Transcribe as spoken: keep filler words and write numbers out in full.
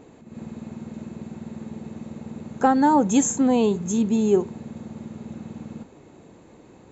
канал дисней дибил